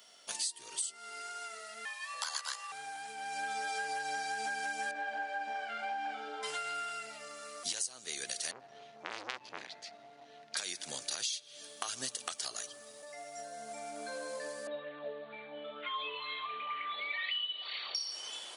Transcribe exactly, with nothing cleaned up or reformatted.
istiyoruz. Yazan ve yöneten Mehmet Mert. Kayıt montaj Ahmet Atalay.